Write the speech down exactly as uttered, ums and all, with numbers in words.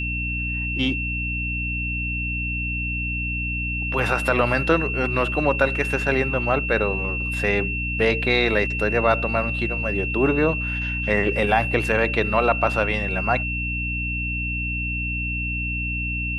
Y pues hasta el momento no no es como tal que esté saliendo mal, pero se ve que la historia va a tomar un giro medio turbio. El, el ángel se ve que no la pasa bien en la máquina